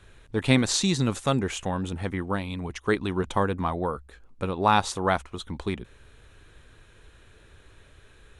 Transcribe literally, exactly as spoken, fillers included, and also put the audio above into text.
There came a season of thunderstorms and heavy rain, which greatly retarded my work, but at last the raft was completed.